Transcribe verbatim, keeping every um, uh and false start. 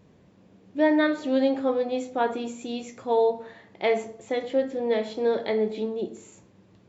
Vietnam's ruling Communist Party sees coal as central to national energy needs